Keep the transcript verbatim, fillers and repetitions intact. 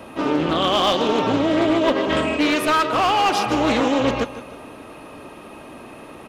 На лугу и за каждую